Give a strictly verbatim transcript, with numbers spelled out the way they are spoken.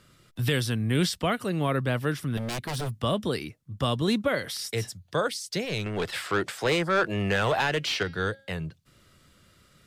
There's a new sparkling water beverage from the makers of Bubbly, Bubbly Burst. It's bursting with fruit flavor, no added sugar, and